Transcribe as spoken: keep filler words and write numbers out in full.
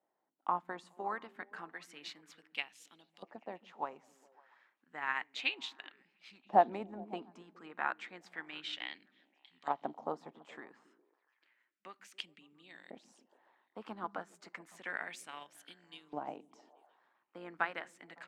offers four different conversations with guests on a book of their choice that changed them, that made them think deeply about transformation and brought them closer to truth. Books can be mirrors. They can help us to consider ourselves in new light. They invite us into